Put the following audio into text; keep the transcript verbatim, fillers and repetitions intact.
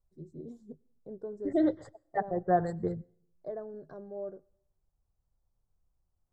Sí, sí. Entonces era, Claro, claro, entiendo. era un amor